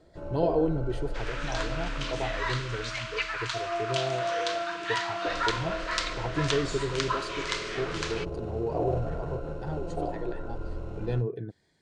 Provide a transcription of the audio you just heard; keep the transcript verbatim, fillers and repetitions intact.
إن هو أول ما بيشوف حاجات معيّنة إحنا طبعًا قايلين له لو مثلًا لقيت حاجة شبه كده آآ روح خُدها، وحاطين زي كده زي باسكت فوق البورد إن هو أول ما يقرّب منها ويشوف الحاجة اللي إحنا قُلنا له إن